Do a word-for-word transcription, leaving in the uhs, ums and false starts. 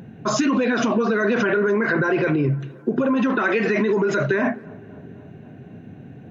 अस्सी रुपए का स्टॉप लॉस लगा के फेडरल बैंक में खरीदारी करनी है। ऊपर में जो टारगेट देखने को मिल सकते हैं